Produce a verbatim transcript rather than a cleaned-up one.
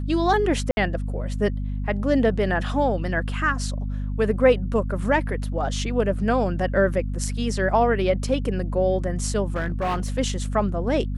You will understand, of course, that had Glinda been at home in her castle, where the great book of records was, she would have known that Ervic the Skeezer already had taken the gold and silver and bronze fishes from the lake.